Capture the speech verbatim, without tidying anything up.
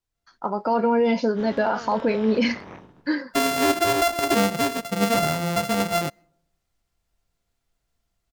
啊，我高中认识的那个好闺蜜。